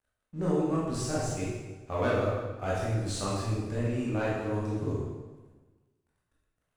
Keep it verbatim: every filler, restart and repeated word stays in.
No, not precisely. However, I think something very light wrote the book.